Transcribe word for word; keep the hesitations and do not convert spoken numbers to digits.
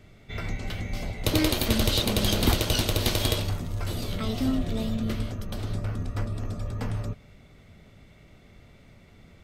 I don't blame you.